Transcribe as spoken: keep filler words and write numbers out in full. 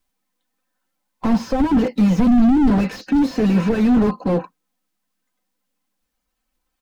Ensemble, ils éliminent ou expulsent les voyous locaux.